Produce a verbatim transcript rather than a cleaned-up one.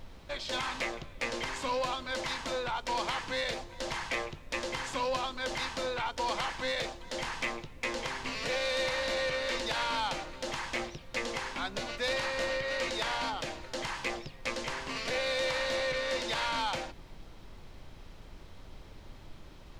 So all my people are go happy. So all my people are go happy. Hey, yeah. And they, yeah. Hey, yeah.